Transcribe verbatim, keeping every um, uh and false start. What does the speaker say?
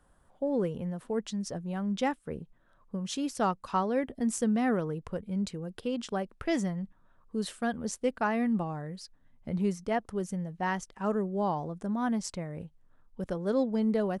wholly in the fortunes of young Geoffrey, whom she saw collared and summarily put into a cage-like prison, whose front was thick iron bars, and whose depth was in the vast outer wall of the monastery, with a little window at